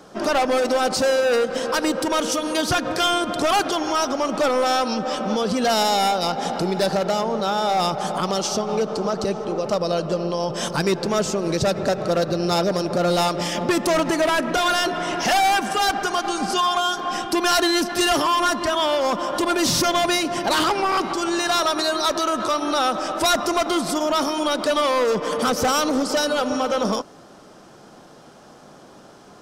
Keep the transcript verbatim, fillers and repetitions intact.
করা বৈধ আছে। আমি তোমার সঙ্গে সাক্ষাৎ করার জন্য আগমন করলাম। মহিলা তুমি দেখা দাও না, আমার সঙ্গে তোমাকে একটু কথা বলার জন্য আমি তোমার সঙ্গে সাক্ষাৎ করার জন্য আগমন করলাম। ভিতর থেকে ডাক বলেন, হে ফাতেমাতুজ জোহরা, তুমি আর স্ত্রী হও না কেন? তুমি বিশ্বনবী রাহমাতুল লিল আলামিনের আদরের কন্যা ফাতেমাতুজ জোহরা হও না কেন? হাসান হুসাইন আম্মাদান হও।